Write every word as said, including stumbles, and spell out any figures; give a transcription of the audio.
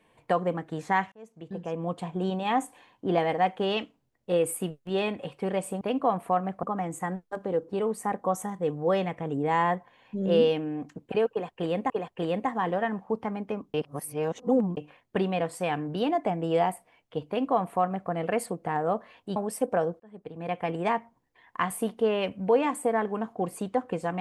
TikTok de maquillajes, viste que hay muchas líneas y la verdad que eh, si bien estoy recién inconforme comenzando, pero quiero usar cosas de buena calidad. Mm. em, creo que las clientas, que las clientas valoran justamente eh, o sea, que primero sean bien atendidas, que estén conformes con el resultado y que use productos de primera calidad. Así que voy a hacer algunos cursitos que ya me